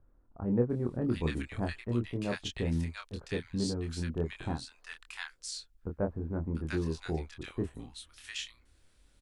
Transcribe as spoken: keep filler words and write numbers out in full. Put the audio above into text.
I never knew anybody catch anything up to ten except minnows and dead cats. But that has nothing to do, of course, with fishing.